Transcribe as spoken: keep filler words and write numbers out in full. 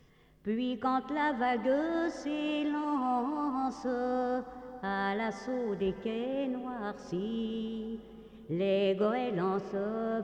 Puis quand la vague s'élance à l'assaut des quais noircis, les goélands se